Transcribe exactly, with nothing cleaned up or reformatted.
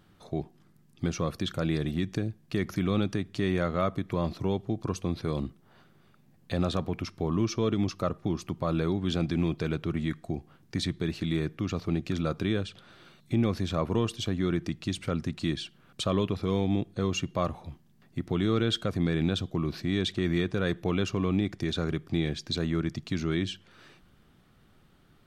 Χου. Μέσω αυτής καλλιεργείται και εκδηλώνεται και η αγάπη του ανθρώπου προς τον Θεόν. Ένας από τους πολλούς ώριμους καρπούς του παλαιού βυζαντινού τελετουργικού της υπερχιλιετούς αθωνικής λατρείας είναι ο θησαυρός της αγιορητικής ψαλτικής «Ψαλώ το Θεό μου έως υπάρχω». Οι πολύ ωραίες καθημερινές ακολουθίες και ιδιαίτερα οι πολλές ολονύκτιες αγρυπνίες της αγιορητικής ζωής